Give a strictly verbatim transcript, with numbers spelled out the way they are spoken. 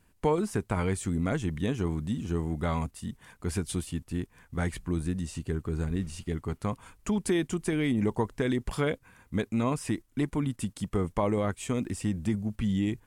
pose cet arrêt sur image, eh bien, je vous dis, je vous garantis que cette société va exploser d'ici quelques années, d'ici quelques temps. Tout est, tout est réuni, le cocktail est prêt. Maintenant, c'est les politiques qui peuvent, par leur action, essayer de dégoupiller